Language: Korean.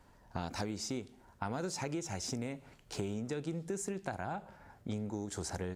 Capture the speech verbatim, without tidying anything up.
아, 다윗이 아마도 자기 자신의 개인적인 뜻을 따라 인구 조사를